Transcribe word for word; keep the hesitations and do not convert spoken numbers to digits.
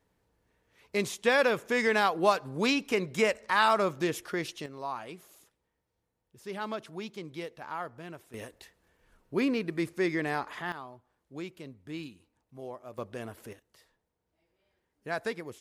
Instead of figuring out what we can get out of this Christian life, to see how much we can get to our benefit, we need to be figuring out how we can be more of a benefit. Yeah, I think it was